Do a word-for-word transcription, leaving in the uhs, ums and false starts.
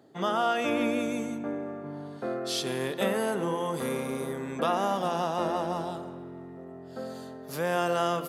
מים שאלוהים ברא ועליו